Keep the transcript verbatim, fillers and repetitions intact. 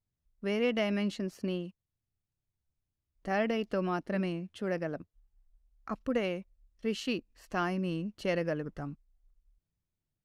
వేరే డైమెన్షన్స్ని థర్డ్ ఐతో మాత్రమే చూడగలం. అప్పుడే రిషి స్థాయిని చేరగలుగుతాం.